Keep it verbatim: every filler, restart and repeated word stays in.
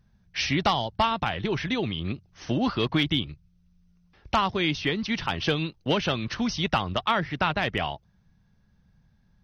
实到八百六十六名，符合规定。大会选举产生我省出席党的二十大代表。